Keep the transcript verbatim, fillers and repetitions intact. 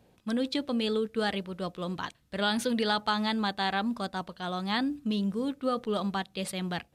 menuju pemilu dua ribu dua puluh empat. Berlangsung di lapangan Mataram, Kota Pekalongan, Minggu dua puluh empat Desember.